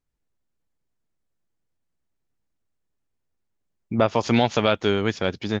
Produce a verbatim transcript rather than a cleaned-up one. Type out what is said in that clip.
Bah forcément, ça va te, oui, ça va t'épuiser.